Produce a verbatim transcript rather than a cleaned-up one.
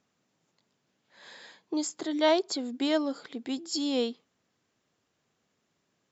не стреляйте в белых лебедей